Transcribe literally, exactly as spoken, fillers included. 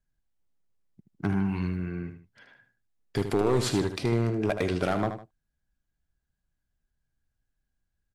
Mm, te puedo decir que la- el drama